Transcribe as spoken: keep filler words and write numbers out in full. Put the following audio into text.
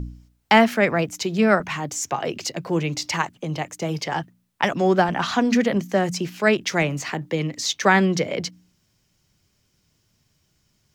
Air freight rates to Europe had spiked, according to T A C index data, and more than one hundred thirty freight trains had been stranded.